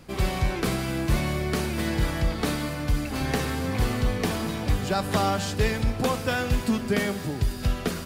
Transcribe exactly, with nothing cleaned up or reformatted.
Já faz tempo, tanto tempo,